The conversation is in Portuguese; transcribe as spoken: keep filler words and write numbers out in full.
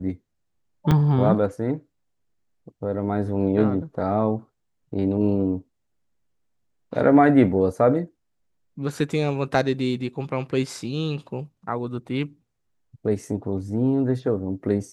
Uhum, sabe assim? Eu era mais humilde e cara. tal, e não. Era mais de boa, sabe? Você tinha vontade de, de comprar um Play cinco, algo do tipo? Play cincozinho, deixa eu ver, um Play